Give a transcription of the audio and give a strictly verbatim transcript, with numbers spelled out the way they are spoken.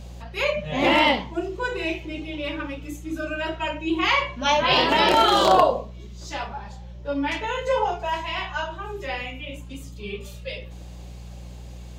हैं। उनको देखने के लिए हमें किसकी जरूरत पड़ती है? शाबाश। तो मैटर जो होता है, अब हम जाएंगे इसकी स्टेज पे।